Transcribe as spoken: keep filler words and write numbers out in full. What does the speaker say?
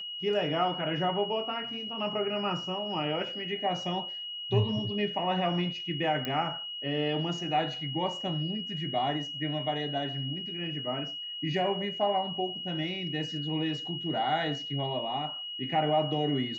Que legal, cara. Já vou botar aqui, então, na programação, uma ótima indicação. Todo mundo me fala realmente que B H é uma cidade que gosta muito de bares, que tem uma variedade muito grande de bares. E já ouvi falar um pouco também desses rolês culturais que rola lá. E, cara, eu adoro isso.